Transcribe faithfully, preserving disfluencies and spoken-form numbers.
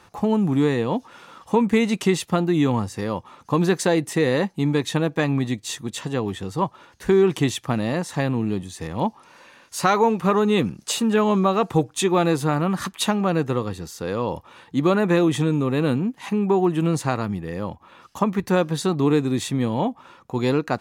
콩은 무료예요. 홈페이지 게시판도 이용하세요. 검색 사이트에 인백션의 백뮤직 치고 찾아오셔서 토요일 게시판에 사연 올려주세요. 사공팔오 님, 친정엄마가 복지관에서 하는 합창반에 들어가셨어요. 이번에 배우시는 노래는 행복을 주는 사람이래요. 컴퓨터 앞에서 노래 들으시며 고개를